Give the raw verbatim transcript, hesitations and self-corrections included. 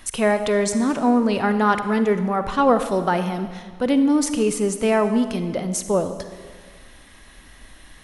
His characters not only are not rendered more powerful by him, but in most cases they are weakened and spoiled.